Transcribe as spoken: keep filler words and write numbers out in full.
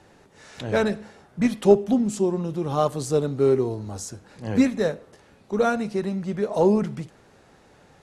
Evet. Yani bir toplum sorunudur hafızların böyle olması. Evet. Bir de Kur'an-ı Kerim gibi ağır bir